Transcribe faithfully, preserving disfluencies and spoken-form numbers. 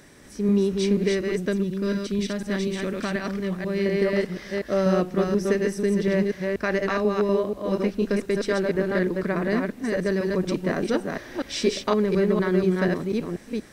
mici, de vârstă mică, cinci șase anișori, care au nevoie de uh, produse de sânge, care au uh, o tehnică specială de prelucrare, se deleucocitează și au nevoie de un anumit fenotip.